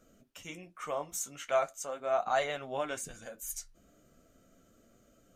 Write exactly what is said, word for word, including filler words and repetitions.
King Crimson-Schlagzeuger Ian Wallace ersetzt.